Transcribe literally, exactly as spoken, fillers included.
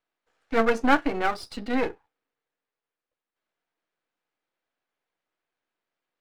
There was nothing else to do.